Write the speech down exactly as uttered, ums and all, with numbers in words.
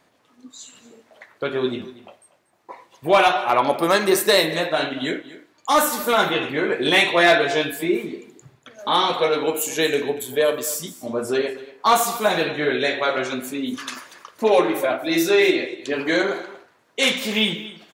Toi, tu es au début. Voilà. Alors, on peut même décider à le mettre dans le milieu. En sifflant virgule, l'incroyable jeune fille, entre le groupe sujet et le groupe du verbe ici, on va dire en sifflant virgule, l'incroyable jeune fille, pour lui faire plaisir, virgule, écrit